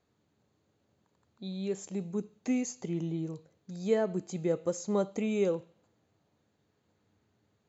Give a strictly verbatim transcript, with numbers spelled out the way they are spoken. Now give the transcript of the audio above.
если бы ты стрелил я бы тебя посмотрел